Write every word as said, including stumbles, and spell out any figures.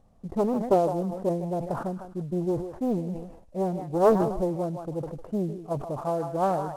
Lieutenant Baldwin saying that the hunts would be worth seeing, and will we pay one for the fatigue of the hard ride?